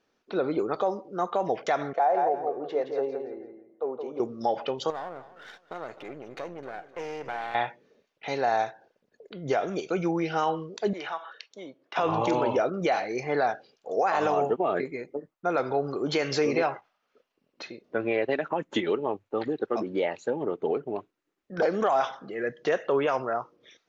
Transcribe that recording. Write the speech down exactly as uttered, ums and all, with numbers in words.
Tức là ví dụ nó có nó có một trăm cái ngôn ngữ Gen Z thì tôi chỉ dùng một trong số đó thôi. Nó là kiểu những cái như là ê bà, hay là giỡn vậy có vui không, cái gì không, cái gì thân oh. chưa mà giỡn vậy, hay là ủa alo, oh, đúng rồi. Nó là ngôn ngữ Gen Z đấy không? Thì... tôi nghe thấy nó khó chịu đúng không? Tôi không biết tôi có bị già sớm ở độ tuổi không không? Đúng rồi, vậy là chết tôi với ông rồi không?